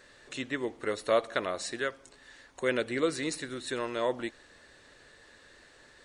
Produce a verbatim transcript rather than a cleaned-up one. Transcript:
kidivog preostatka nasilja koje nadilazi institucionalne oblike